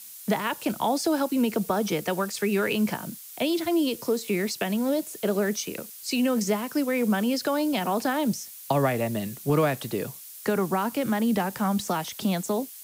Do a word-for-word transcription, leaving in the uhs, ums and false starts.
The app can also help you make a budget that works for your income. Anytime you get close to your spending limits, it alerts you, so you know exactly where your money is going at all times. All right, I'm in. What do I have to do? Go to rocketmoney.com slash cancel,